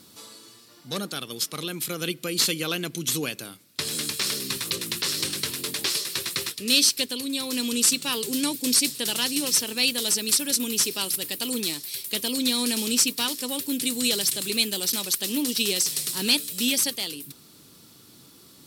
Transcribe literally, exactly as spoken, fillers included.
Bona tarda, us parlem Frederic Païssa i Helena Puigdueta. Neix Catalunya Ona Municipal, un nou concepte de ràdio al servei de les emissores municipals de Catalunya. Catalunya Ona Municipal, que vol contribuir a l'establiment de les noves tecnologies, emet via satèl·lit.